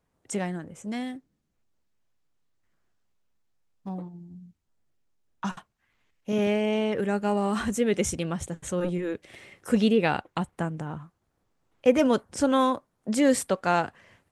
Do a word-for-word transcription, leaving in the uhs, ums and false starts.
違いなんですね。うん、あ、へえ、裏側は初めて知りました。そういう区切りがあったんだ。え、でも、そのジュースとか